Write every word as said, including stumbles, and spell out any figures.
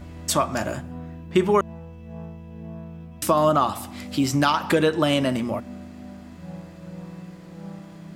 swap meta. People were falling off. He's not good at lane anymore.